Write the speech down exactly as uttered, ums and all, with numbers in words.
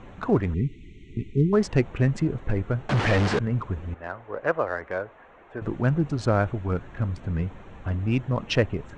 Accordingly, we always take plenty of paper and pens and ink with me now, wherever I go, so that when the desire for work comes to me, I need not check it.